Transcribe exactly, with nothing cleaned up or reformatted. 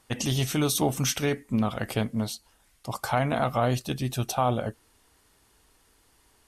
Etliche Philosophen strebten nach Erkenntnis, doch keiner erreichte die totale Erkenntnis.